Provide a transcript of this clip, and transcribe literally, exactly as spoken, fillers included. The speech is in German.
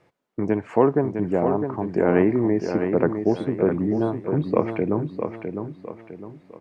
In den folgenden Jahren konnte er regelmäßig bei der großen Berliner Kunstausstellung